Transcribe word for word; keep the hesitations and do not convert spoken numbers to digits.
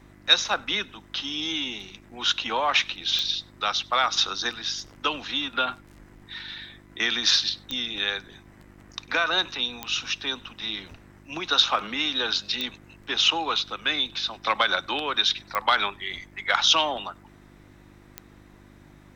É sabido que os quiosques das praças, eles dão vida, eles e, é, garantem o sustento de muitas famílias, de pessoas também que são trabalhadores, que trabalham de, de garçom,